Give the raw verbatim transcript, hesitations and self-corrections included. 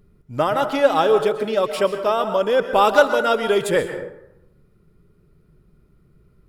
નાણાકીય આયોજકની અક્ષમતા મને પાગલ બનાવી રહી છે.